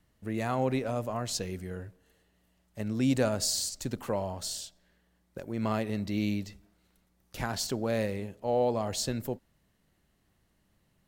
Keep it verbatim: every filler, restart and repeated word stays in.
reality of our Savior, and lead us to the cross, that we might indeed cast away all our sinful